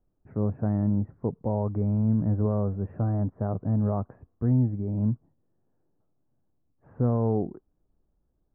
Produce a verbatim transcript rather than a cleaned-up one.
Troll Cheyennes football game, as well as the Cheyenne South and Rock Springs game. So